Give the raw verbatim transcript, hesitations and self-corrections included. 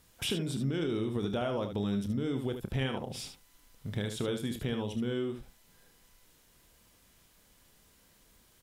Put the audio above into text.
Options move, or the dialog balloons move with the panels. Okay, so as these panels move,